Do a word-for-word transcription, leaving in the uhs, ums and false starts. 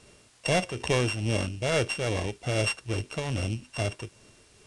After closing in, Barrichello passed Räikkönen after